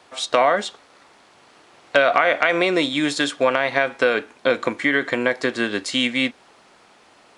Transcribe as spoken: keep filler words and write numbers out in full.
stars. Uh, I, I mainly use this when I have the uh, computer connected to the T V.